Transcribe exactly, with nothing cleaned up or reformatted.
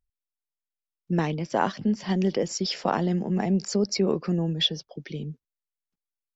Meines Erachtens handelt es sich vor allem um ein sozioökonomisches Problem.